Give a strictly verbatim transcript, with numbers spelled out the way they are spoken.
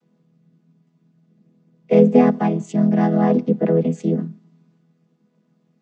Es de aparición gradual y progresiva.